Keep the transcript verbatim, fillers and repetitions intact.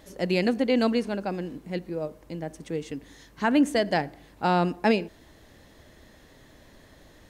At the end of the day, nobody's going to come and help you out in that situation. Having said that, um, I mean,